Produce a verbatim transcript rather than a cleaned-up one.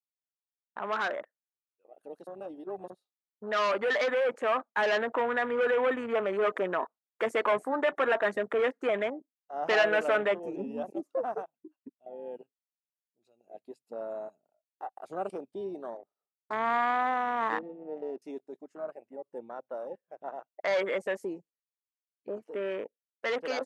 Vamos a ver. Creo que son navilomos. No, yo de hecho, hablando con un amigo de Bolivia, me dijo que no, que se confunde por la canción que ellos tienen, ajá, pero no son de aquí. A ver, aquí está. Ah, son argentinos. Ah. Eh, si te escucho un argentino te mata, ¿eh? eh eso sí. Este, pero es que ellos,